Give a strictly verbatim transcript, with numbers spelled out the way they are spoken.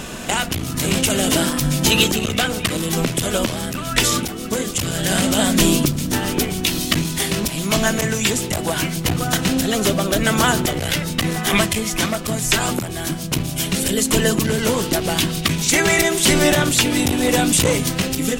Shivirim, shiviram, shiviram, she.